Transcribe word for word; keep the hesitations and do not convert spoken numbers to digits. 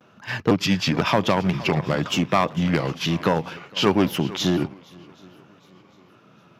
都积极的号召民众来举报医疗机构、社会组织。